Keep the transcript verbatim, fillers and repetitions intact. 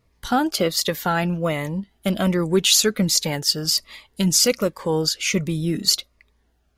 Pontiffs define when, and under which circumstances, encyclicals should be used.